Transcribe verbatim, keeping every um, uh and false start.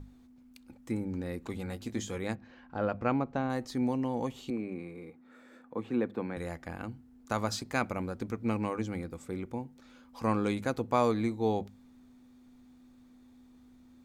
την οικογενειακή του ιστορία, αλλά πράγματα έτσι μόνο όχι, όχι λεπτομεριακά. Τα βασικά πράγματα, τι πρέπει να γνωρίζουμε για τον Φίλιππο. Χρονολογικά το πάω λίγο